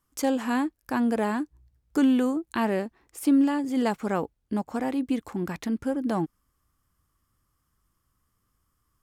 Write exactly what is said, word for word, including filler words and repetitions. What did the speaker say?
चल्हा, कांगड़ा, कुल्लू आरो शिमला जिल्लाफोराव नखरारि बिरखं गाथोनफोर दं।